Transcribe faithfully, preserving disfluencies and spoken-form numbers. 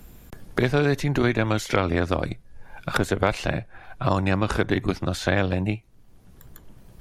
Beth oeddet ti'n dweud am Awstralia ddoe, achos efallai awn ni am ychydig wythnosau eleni?